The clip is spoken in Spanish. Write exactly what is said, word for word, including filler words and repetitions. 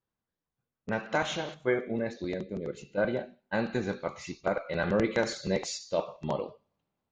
Natasha fue una estudiante universitaria antes de participar en America's Next Top Model.